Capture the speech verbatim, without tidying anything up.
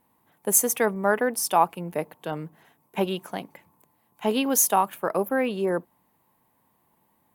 the sister of murdered stalking victim Peggy Klink. Peggy was stalked for over a year